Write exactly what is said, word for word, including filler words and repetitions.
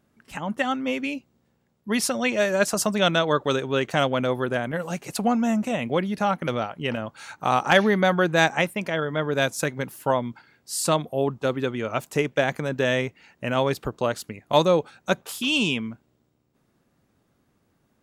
Countdown, maybe recently. I saw something on Network where they, where they kind of went over that, and they're like, it's a one man gang. What are you talking about? You know, uh, I remember that. I think I remember that segment from some old W W F tape back in the day, and always perplexed me. Although Akeem